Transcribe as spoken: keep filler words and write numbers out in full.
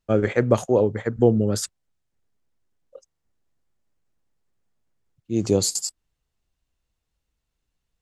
ما بيحب اخوه او بيحب امه مثلا. اكيد يا اسطى.